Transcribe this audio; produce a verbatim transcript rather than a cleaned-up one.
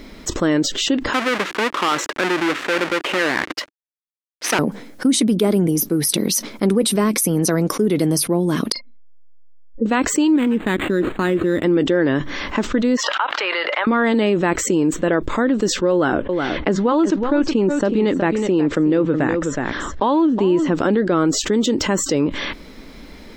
plans should cover the full cost under the Affordable Care Act. So, who should be getting these boosters, and which vaccines are included in this rollout? Vaccine manufacturers Pfizer and Moderna have produced updated mRNA vaccines that are part of this rollout, as well as, as, a, well protein as a protein subunit, subunit vaccine, vaccine from Novavax. From Novavax. All of these All have undergone stringent testing